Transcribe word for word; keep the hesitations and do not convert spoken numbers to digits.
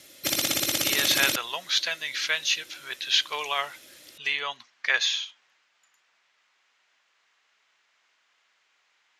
He has had a long-standing friendship with the scholar Leon Kass.